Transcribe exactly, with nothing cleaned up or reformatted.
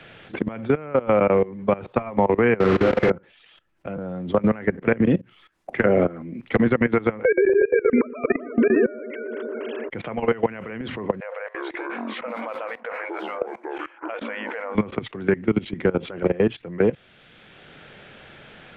Cimatge va estar molt bé, la veritat que eh, ens van donar aquest premi, que, que a més a més és, que està molt bé guanyar premis, però guanyar premis que són en metàl·lic també ens ajuden a seguir fent els nostres projectes, així que s'agraeix també.